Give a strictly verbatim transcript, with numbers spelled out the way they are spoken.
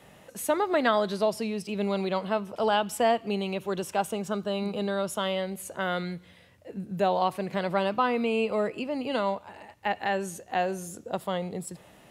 Some of my knowledge is also used even when we don't have a lab set, meaning if we're discussing something in neuroscience, um, they'll often kind of run it by me, or even, you know, as, as a fine institution.